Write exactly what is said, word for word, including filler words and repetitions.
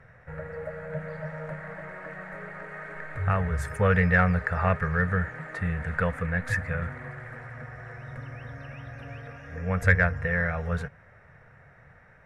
I was floating down the Cahaba River to the Gulf of Mexico. And once I got there, I wasn't